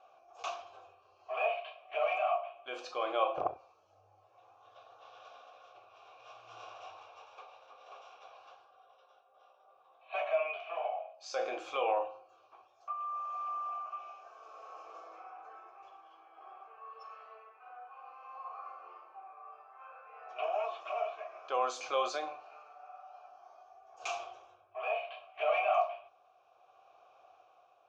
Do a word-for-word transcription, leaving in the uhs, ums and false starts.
Lift going up. Lift's going up. Second floor. Second floor. Doors closing. Doors closing. Lift going up.